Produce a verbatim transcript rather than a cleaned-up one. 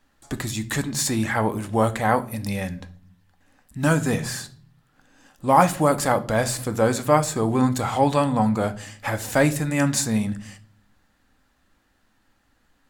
because you couldn't see how it would work out in the end. Know this: life works out best for those of us who are willing to hold on longer, have faith in the unseen,